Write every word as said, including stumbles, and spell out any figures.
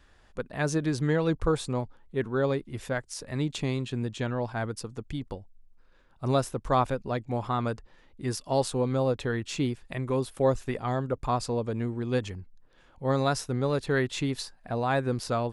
But as it is merely personal, it rarely effects any change in the general habits of the people. Unless the prophet, like Muhammad, is also a military chief and goes forth the armed apostle of a new religion, or unless the military chiefs ally themselves